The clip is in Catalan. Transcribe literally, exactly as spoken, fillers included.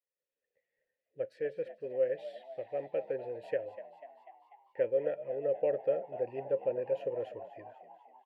L'accés es produeix per rampa tangencial, que dóna a una porta de llinda planera sobresortida.